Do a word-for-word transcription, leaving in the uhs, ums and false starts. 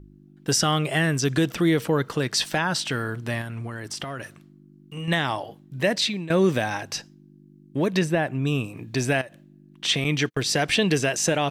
The song ends a good three or four clicks faster than where it started. Now, that you know that, what does that mean? Does that change your perception? Does that set off